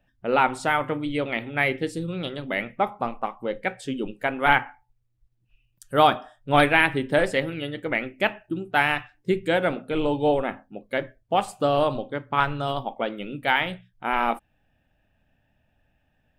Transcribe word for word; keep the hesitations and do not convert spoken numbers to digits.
Làm sao trong video ngày hôm nay Thế sẽ hướng dẫn cho các bạn tất tần tật về cách sử dụng Canva. Rồi, ngoài ra thì Thế sẽ hướng dẫn cho các bạn cách chúng ta thiết kế ra một cái logo nè, một cái poster, một cái banner hoặc là những cái à,